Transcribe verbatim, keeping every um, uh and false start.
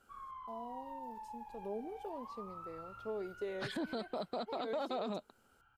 어, 진짜 너무 좋은 취미인데요. 저 이제 새, 새 열심히